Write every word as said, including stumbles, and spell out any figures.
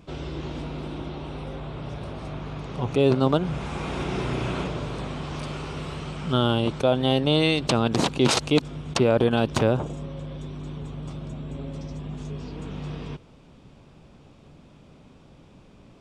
Oke teman-teman, nah iklannya ini jangan di skip-skip, biarin aja.